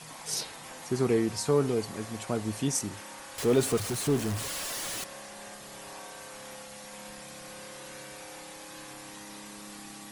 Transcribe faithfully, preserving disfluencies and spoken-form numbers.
Si sobrevivir solo es, es mucho más difícil. Todo el esfuerzo es suyo.